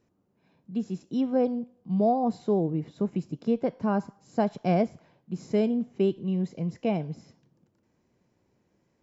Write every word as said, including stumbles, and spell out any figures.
this is even more so with sophisticated tasks such as discerning fake news and scams